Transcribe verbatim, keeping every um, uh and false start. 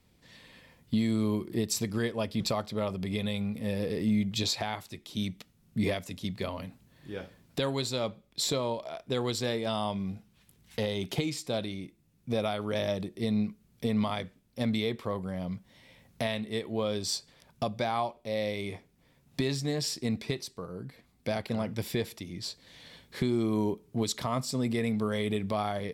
You, it's the grit, like you talked about at the beginning. Uh, you just have to keep, you have to keep going. Yeah. There was a, so uh, there was a, um, a case study that I read in, in my M B A program, and it was about a business in Pittsburgh back in like the fifties who was constantly getting berated by